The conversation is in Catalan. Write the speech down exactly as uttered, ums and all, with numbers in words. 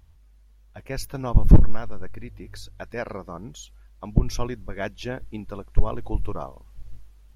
Aquesta nova fornada de crítics aterra, doncs, amb un sòlid bagatge intel·lectual i cultural.